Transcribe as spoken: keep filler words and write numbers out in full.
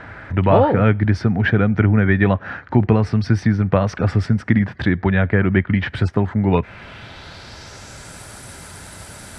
V dobách, oh. kdy jsem o šedém trhu nevěděla, koupila jsem si Season Pass k Assassin's Creed tři, po nějaké době klíč přestal fungovat.